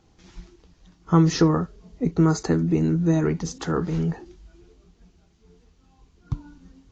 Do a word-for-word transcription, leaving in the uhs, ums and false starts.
I'm sure it must have been very disturbing.